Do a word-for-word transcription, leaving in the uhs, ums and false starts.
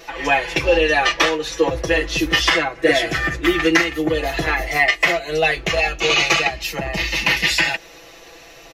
Wax, put it out, all the stores, bet you can shout that. Leave a nigga with a hot hat, frontin' like bad boy ain't got trash.